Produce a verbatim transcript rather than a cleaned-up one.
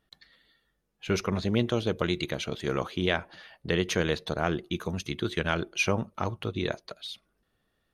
Sus conocimientos de política, sociología, derecho electoral y constitucional son autodidactas.